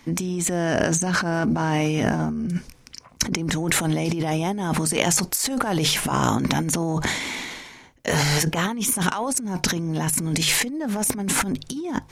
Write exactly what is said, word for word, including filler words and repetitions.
diese Sache bei ähm, dem Tod von Lady Diana, wo sie erst so zögerlich war und dann so äh, gar nichts nach außen hat dringen lassen. Und ich finde, was man von ihr